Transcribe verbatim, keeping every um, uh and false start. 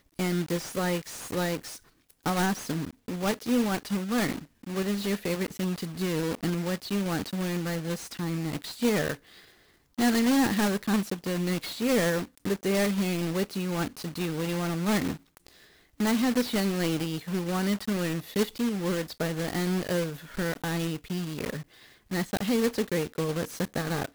and dislikes, likes, I'll ask them, what do you want to learn? What is your favorite thing to do, and what do you want to learn by this time next year? Now, they may not have the concept of next year, but they are hearing, what do you want to do? What do you want to learn? And I had this young lady who wanted to learn fifty words by the end of her I E P year. And I thought, hey, that's a great goal. Let's set that up.